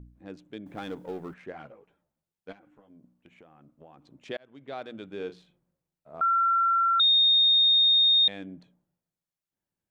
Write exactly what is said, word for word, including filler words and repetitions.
has been kind of overshadowed. That from Deshaun Watson. Chad, we got into this, uh, and